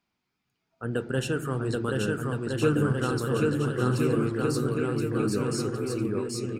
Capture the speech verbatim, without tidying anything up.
Under pressure from his mother, pressure from his children, transfer, transfer, transfer,